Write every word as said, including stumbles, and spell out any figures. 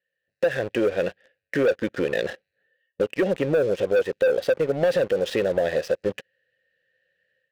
tähän työhön työkykyinen, mutta johonkin muuhun sä voisit olla. Sä oot niinku masentunut siinä vaiheessa, että nyt